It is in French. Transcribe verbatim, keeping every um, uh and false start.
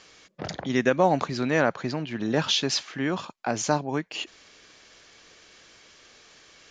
Il est d'abord emprisonné à la prison du Lerchesflur à Saarbrück.